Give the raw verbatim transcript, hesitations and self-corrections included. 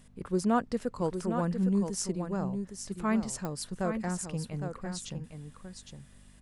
It was not difficult was for not one who knew the city well to find his house without asking any question.